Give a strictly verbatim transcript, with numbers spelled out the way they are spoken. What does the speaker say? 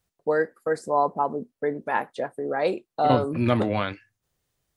work. First of all, probably bring back Jeffrey Wright. Um, oh, number one.